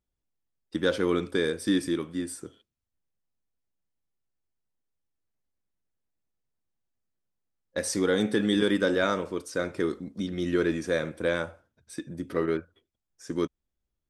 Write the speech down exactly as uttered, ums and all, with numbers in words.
Ti piace Volonté? Sì, sì, l'ho visto. È sicuramente il migliore italiano, forse anche il migliore di sempre, eh? Sì, di proprio, si può...